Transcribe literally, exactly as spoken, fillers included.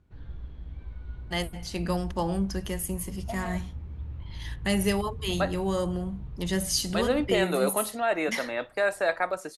né? Chega um ponto que assim você fica, ai. Mas eu amei, Mas, eu amo. Eu já assisti mas duas eu entendo, eu vezes. continuaria também. É porque você acaba assistindo